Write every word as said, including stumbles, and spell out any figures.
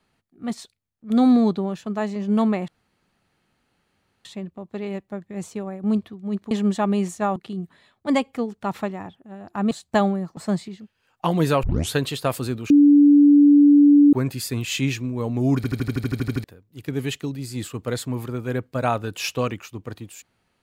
Mas não mudam, as sondagens não mexem para o P- para o P S O, é muito, muito, mesmo já meio exauquinho. Onde é que ele está a falhar? Ah, há mesmo questão em relação ao sanchismo? Há uma exaustão. O Sánchez está a fazer dos... O antissanchismo é uma urda. E cada vez que ele diz isso, aparece uma verdadeira parada de históricos do Partido Socialista.